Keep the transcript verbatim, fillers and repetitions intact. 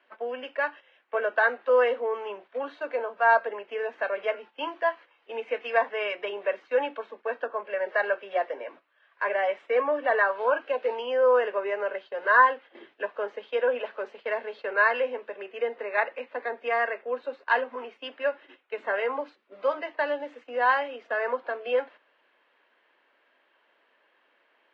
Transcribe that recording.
pública. Por lo tanto, es un impulso que nos va a permitir desarrollar distintas iniciativas de, de inversión y, por supuesto, complementar lo que ya tenemos. Agradecemos la labor que ha tenido el gobierno regional, los consejeros y las consejeras regionales en permitir entregar esta cantidad de recursos a los municipios, que sabemos dónde están las necesidades y sabemos también